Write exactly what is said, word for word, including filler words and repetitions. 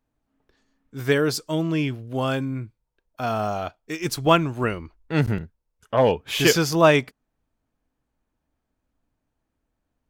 there's only one. Uh, it's one room. Mm-hmm. Oh shit! This is like